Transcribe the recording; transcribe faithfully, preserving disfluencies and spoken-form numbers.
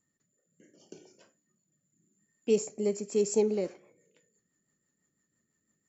песни для детей семь лет